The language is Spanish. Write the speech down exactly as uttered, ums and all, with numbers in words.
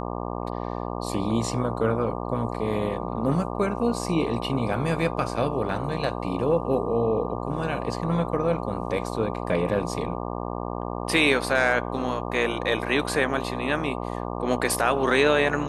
Sí, sí me acuerdo, como que no me acuerdo si el Shinigami había pasado volando y la tiró o, o, o cómo era, es que no me acuerdo del contexto de que cayera al cielo. Sí, o sea, como que el, el Ryuk se llama el Shinigami, como que estaba aburrido allá en el